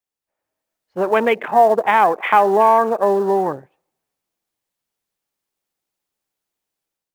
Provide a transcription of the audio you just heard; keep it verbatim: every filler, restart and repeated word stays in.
So that when they called out, "How long, O Lord?"